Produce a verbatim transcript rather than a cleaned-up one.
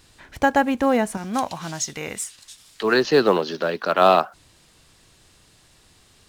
再び東野さんのお話です。奴隷制度の時代から